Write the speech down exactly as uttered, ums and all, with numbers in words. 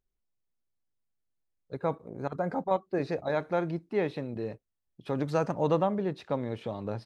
E kap- zaten kapattı. Şey, ayaklar gitti ya şimdi. Çocuk zaten odadan bile çıkamıyor şu anda.